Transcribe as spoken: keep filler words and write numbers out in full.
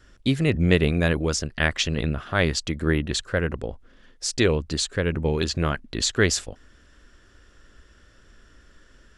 Even admitting that it was an action in the highest degree discreditable, still discreditable is not disgraceful.